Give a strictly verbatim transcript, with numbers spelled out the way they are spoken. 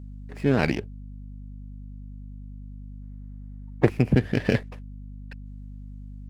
Diccionario.